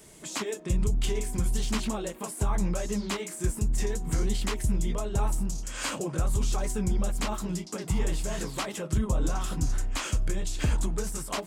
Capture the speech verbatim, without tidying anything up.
Shit, den du kickst, müsste ich nicht mal etwas sagen. Bei dem Mix ist ein Tipp, würde ich mixen lieber lassen. Oder so Scheiße niemals machen, liegt bei dir, ich werde weiter drüber lachen. Bitch, du bist das Opfer